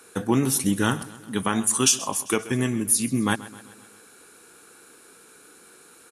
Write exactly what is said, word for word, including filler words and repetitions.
der Bundesliga gewann Frisch auf Göppingen mit sieben Meisterschaften.